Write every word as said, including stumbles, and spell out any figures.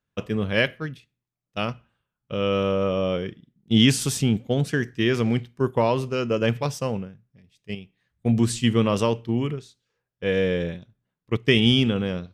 batendo recorde, tá? Uh, e isso, assim, com certeza, muito por causa da, da, da inflação, né? A gente tem combustível nas alturas, é, proteína, né?